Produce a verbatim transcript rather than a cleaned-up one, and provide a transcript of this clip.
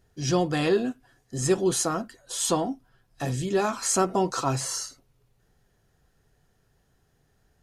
Jean Bel, zéro cinq, cent à Villars-Saint-Pancrace